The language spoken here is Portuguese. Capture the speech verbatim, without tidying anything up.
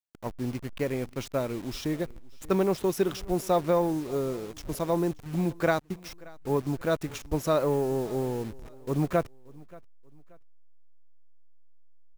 ao que indica que querem afastar o Chega, também não estão a ser responsável, uh, responsavelmente democráticos, ou democráticos responsa- ou, ou, ou democráticos